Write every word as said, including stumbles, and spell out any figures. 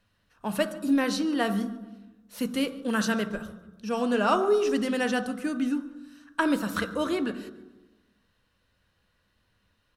En fait, imagine la vie, c'était on n'a jamais peur. Genre on est là, oh oui, je vais déménager à Tokyo, bisous. Ah mais ça serait horrible.